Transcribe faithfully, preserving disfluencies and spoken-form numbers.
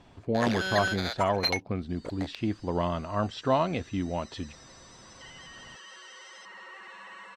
Forum. We're talking this hour with Oakland's new police chief, LeRonne Armstrong. If you want to